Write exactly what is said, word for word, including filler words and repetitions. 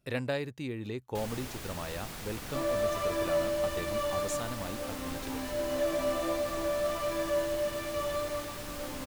രണ്ടായിരത്തിയേഴിലെ comedy ചിത്രമായ welcome എന്ന ചിത്രത്തിലാണ് അദ്ദേഹം അവസാനമായി അഭിനയിച്ചത്.